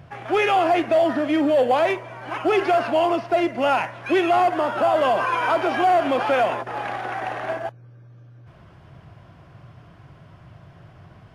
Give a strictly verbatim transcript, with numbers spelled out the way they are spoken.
We don't hate those of you who are white. We just want to stay black. We love my color. I just love myself.